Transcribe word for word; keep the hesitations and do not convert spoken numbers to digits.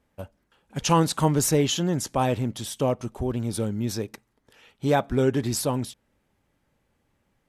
A chance conversation inspired him to start recording his own music. He uploaded his songs